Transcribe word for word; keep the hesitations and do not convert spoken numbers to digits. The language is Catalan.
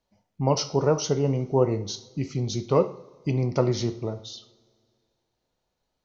Molts correus serien incoherents i, fins i tot, inintel·ligibles.